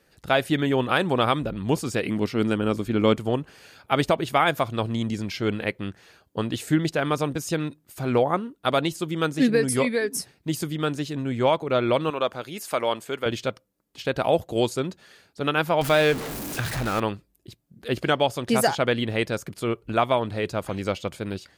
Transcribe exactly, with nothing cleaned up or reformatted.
drei, vier Millionen Einwohner haben, dann muss es ja irgendwo schön sein, wenn da so viele Leute wohnen. Aber ich glaube, ich war einfach noch nie in diesen schönen Ecken. Und ich fühle mich da immer so ein bisschen verloren, aber nicht so, wie man sich übelst, in New York, übelst. nicht so, wie man sich in New York oder London oder Paris verloren fühlt, weil die Stadt, Städte auch groß sind, sondern einfach auch, weil, ach, keine Ahnung. Ich, ich bin aber auch so ein klassischer Berlin-Hater. Es gibt so Lover und Hater von dieser Stadt, finde ich.